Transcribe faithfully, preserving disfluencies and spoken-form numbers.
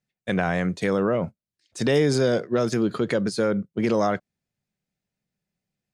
And I am Taylor Rowe. Today is a relatively quick episode. We get a lot of